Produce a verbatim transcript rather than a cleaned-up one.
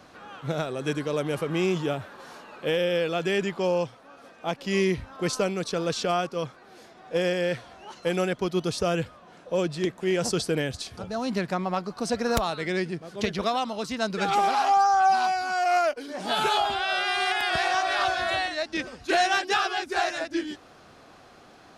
La dedico alla mia famiglia e la dedico a chi quest'anno ci ha lasciato e, e non è potuto stare oggi qui a sostenerci. Abbiamo vinto il campo, ma cosa credevate? Che, cioè, giocavamo così tanto per giocare? Ce ne andiamo in Serie D!